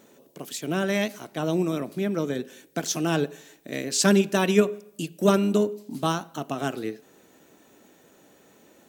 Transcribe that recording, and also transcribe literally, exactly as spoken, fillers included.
profesionales, a cada uno de los miembros del personal eh, sanitario y cuándo va a pagarles.